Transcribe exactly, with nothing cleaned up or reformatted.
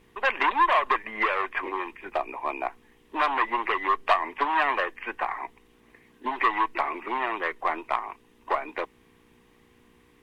那领导的立而从严治党的话呢，那么应该由党中央来治党，应该由党中央来管党管的。